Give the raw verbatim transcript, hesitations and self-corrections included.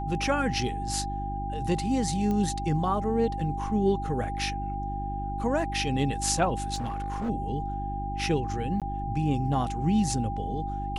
The charge is that he has used immoderate and cruel correction. Correction in itself is not cruel. Children, being not reasonable,